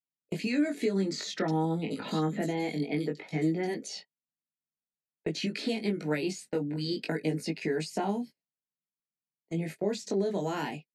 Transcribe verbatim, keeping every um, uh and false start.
if you're feeling strong and confident and independent, but you can't embrace the weak or insecure self, then you're forced to live a lie.